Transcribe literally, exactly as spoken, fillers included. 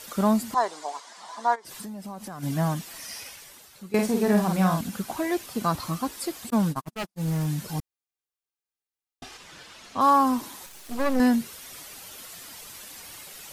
그런 스타일인 것 같아요. 하나를 집중해서 하지 않으면 두 개, 세 개를 하면 그 퀄리티가 다 같이 좀 낮아지는 거. 아, 이거는